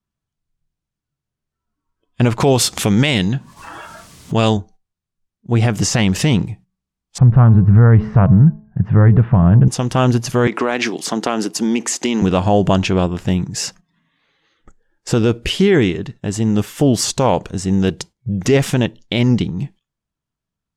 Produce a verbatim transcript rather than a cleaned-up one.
And of course, for men, well, we have the same thing. Sometimes it's very sudden, it's very defined, and sometimes it's very gradual. Sometimes it's mixed in with a whole bunch of other things. So the period, as in the full stop, as in the definite ending,